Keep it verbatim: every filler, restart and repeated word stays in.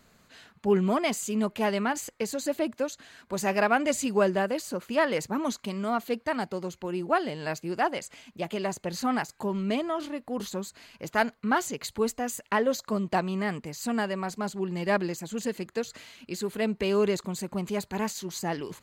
pulmones, sino que además esos efectos pues agravan desigualdades sociales, vamos, que no afectan a todos por igual en las ciudades, ya que las personas con menos recursos están más expuestas a los contaminantes, son además más vulnerables a sus efectos y sufren peores consecuencias para su salud.